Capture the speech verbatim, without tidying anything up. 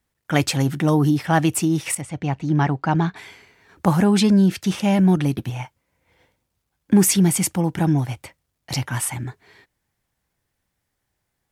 Klečeli v dlouhých lavicích se sepjatýma rukama, pohroužení v tiché modlitbě. Musíme si spolu promluvit, řekla jsem.